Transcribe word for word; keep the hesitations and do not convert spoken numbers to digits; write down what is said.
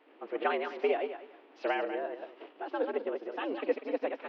onto a giant sphere surrounding Earth. That sounds ridiculous. It sounds ridiculous.